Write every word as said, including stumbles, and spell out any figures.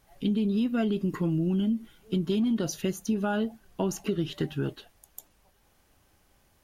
in den jeweiligen Kommunen, in denen das Festival ausgerichtet wird.